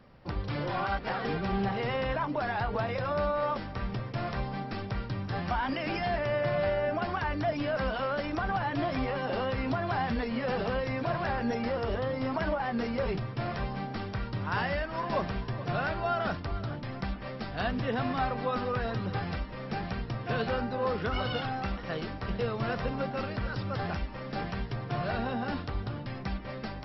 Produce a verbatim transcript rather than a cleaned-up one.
عندهم أربعة نورين لزندرو شمتا هي ولا تلمت الريت أسفتح